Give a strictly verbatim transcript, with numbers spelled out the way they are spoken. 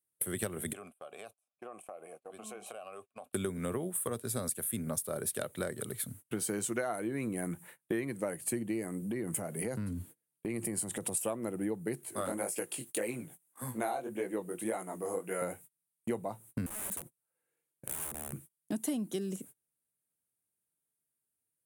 för vi kallar det för grundfärdighet. Grundfärdighet, ja, precis. Vi tränar upp något i lugn och ro för att det sen ska finnas där i skarpt läge. Liksom. Precis, och det är ju ingen, det är inget verktyg, det är en, det är en färdighet. Mm. Det är ingenting som ska tas fram när det blir jobbigt, Nej. utan det ska kicka in när det blev jobbigt och hjärnan behövde jobba. Mm. Jag tänker